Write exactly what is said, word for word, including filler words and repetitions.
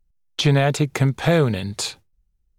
genetic component,